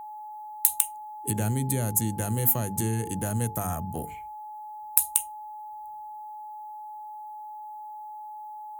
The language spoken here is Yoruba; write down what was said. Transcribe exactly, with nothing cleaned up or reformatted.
Ìdá méjì àti ìdá mẹ́fà jẹ́ ìdá mẹ́ta àbọ̀.